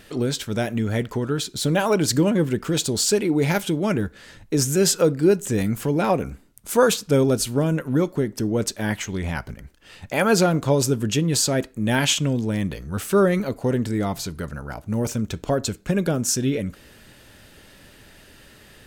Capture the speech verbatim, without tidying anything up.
list for that new headquarters. So now that it's going over to Crystal City, we have to wonder, is this a good thing for Loudoun? First, though, let's run real quick through what's actually happening. Amazon calls the Virginia site National Landing, referring, according to the office of Governor Ralph Northam, to parts of Pentagon City and